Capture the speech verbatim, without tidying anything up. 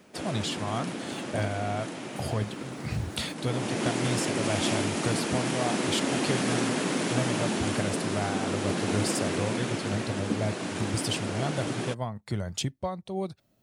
Van is van, eh, hogy tulajdonképpen mész a vásárló központba, és oké, hogy nem, nem egy appon keresztül válogatod össze a dolgokat, vagy nem tudom, hogy lehet, hogy biztos, hogy olyan, de hogy ugye van külön csippantód,